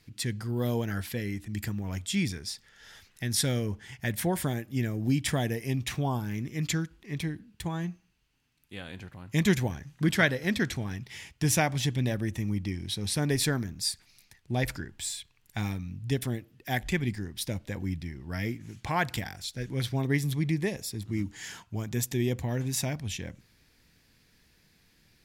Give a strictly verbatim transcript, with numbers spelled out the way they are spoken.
to grow in our faith and become more like Jesus. And so at Forefront, you know, we try to entwine, inter, intertwine? Yeah, intertwine. Intertwine. We try to intertwine discipleship into everything we do. So Sunday sermons, life groups, um, different activity group stuff that we do, right? Podcast. That was one of the reasons we do this, is we want this to be a part of discipleship.